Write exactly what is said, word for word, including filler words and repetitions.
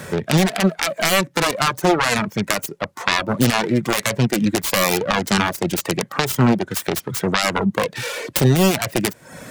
And, and I, I, but I, I'll tell you why I don't think that's a problem. You know, like, I think that you could say, oh, journalists, they just take it personally because Facebook's a rival. But to me, I think if